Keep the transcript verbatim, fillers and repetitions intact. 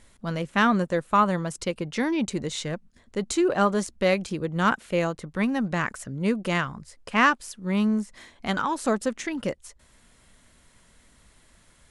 When they found that their father must take a journey to the ship, the two eldest begged he would not fail to bring them back some new gowns, caps, rings, and all sorts of trinkets.